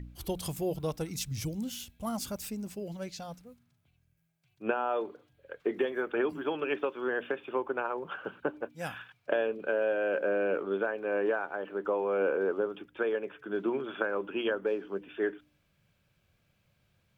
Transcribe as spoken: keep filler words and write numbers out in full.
Tot gevolg dat er iets bijzonders plaats gaat vinden volgende week zaterdag? Nou, ik denk dat het heel bijzonder is dat we weer een festival kunnen houden. Ja. En uh, uh, we zijn uh, ja, eigenlijk al... Uh, we hebben natuurlijk twee jaar niks kunnen doen. Dus we zijn al drie jaar bezig met die veertig